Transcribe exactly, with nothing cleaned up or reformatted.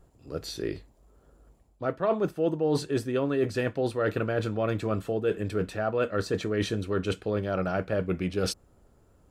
let's see. My problem with foldables is the only examples where I can imagine wanting to unfold it into a tablet are situations where just pulling out an iPad would be just